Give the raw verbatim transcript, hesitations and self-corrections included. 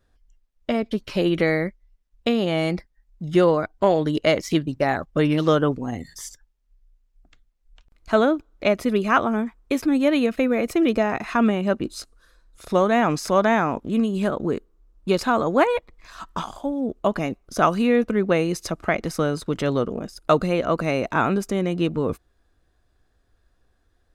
educator, and your only activity guide for your little ones. Hello, Activity Hotline. It's Marietta, your favorite activity guide. How may I help you? Slow down, slow down. You need help with your toddler. What? Oh, okay. So here are three ways to practice lessons with your little ones. Okay, okay. I understand they get bored.